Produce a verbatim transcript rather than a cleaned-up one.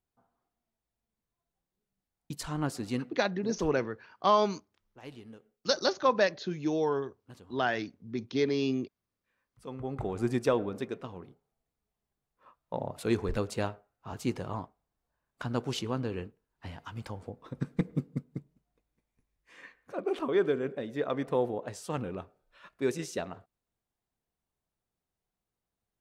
一刹那时间 ，we gotta do this or whatever. Um, 来临了。Let Let's go back to your like beginning. 中峰国师就教我们这个道理。哦，所以回到家啊，记得啊、哦，看到不喜欢的人，哎呀，阿弥陀佛。看到讨厌的人，哎，一句阿弥陀佛，哎，算了啦，不要去想了。